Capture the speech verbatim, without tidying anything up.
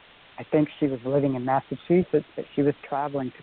I think she was living in Massachusetts, but she was traveling to